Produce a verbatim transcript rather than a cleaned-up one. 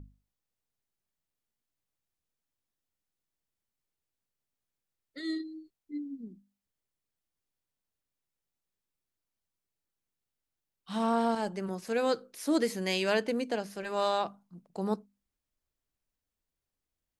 うん、うん。ああ、でもそれは、そうですね。言われてみたらそれはごもっ